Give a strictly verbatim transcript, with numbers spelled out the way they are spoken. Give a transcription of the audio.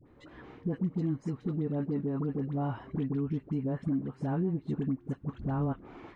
Zatim će nam se u studiju Radio Beograd dva pridružiti Vesna Milosavljević, urednica portala